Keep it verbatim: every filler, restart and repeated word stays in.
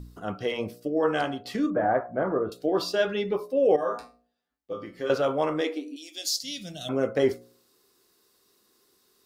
I'm paying four ninety-two back. Remember, it was four seventy before, but because I want to make it even Steven, I'm going to pay